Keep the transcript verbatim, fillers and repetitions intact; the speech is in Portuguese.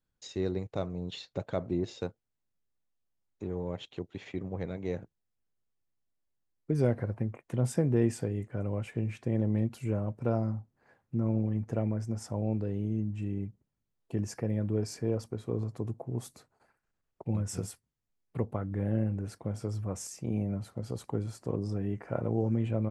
descer lentamente da cabeça, eu acho que eu prefiro morrer na guerra. Pois é, cara, tem que transcender isso aí, cara. Eu acho que a gente tem elementos já pra não entrar mais nessa onda aí de que eles querem adoecer as pessoas a todo custo, com Uhum. essas propagandas, com essas vacinas, com essas coisas todas aí, cara. O homem já não